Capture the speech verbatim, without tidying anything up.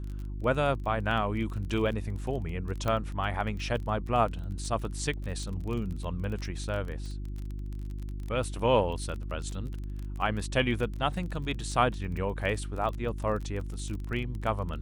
whether by now you can do anything for me in return for my having shed my blood and suffered sickness and wounds on military service." "First of all," said the President, "I must tell you that nothing can be decided in your case without the authority of the Supreme Government.